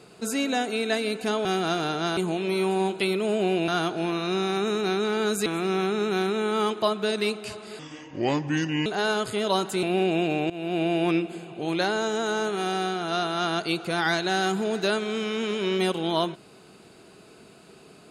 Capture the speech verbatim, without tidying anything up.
أنزل إليك وهم يوقنون أنزل قبلك وبالآخرة أولئك على هدى من رب